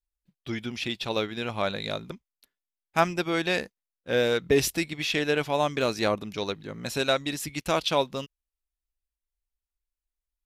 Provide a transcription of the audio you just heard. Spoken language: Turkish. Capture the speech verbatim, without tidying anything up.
duyduğum şeyi çalabilir hale geldim. Hem de böyle e, beste gibi şeylere falan biraz yardımcı olabiliyorum. Mesela birisi gitar çaldığında